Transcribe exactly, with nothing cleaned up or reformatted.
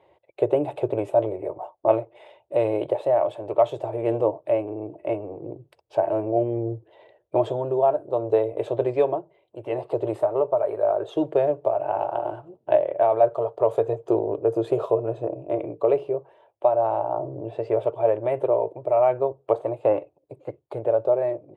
que tengas que utilizar el idioma, ¿vale? Eh, ya sea, o sea, en tu caso estás viviendo en, en, o sea, en un, digamos, en un lugar donde es otro idioma y tienes que utilizarlo para ir al súper, para eh, hablar con los profes de, tu, de tus hijos, no sé, en colegio, para, no sé si vas a coger el metro o comprar algo, pues tienes que, que- que interactuar en,